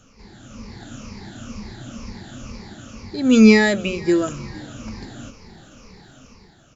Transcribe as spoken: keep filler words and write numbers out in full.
и меня обидела